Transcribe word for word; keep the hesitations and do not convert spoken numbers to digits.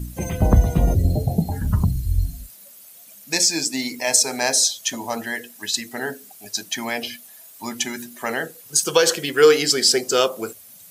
This is the S M S two hundred receipt printer. It's a two inch Bluetooth printer. This device can be really easily synced up with